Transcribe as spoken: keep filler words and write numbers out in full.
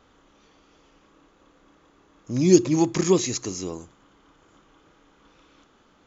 нет не вопрос я сказала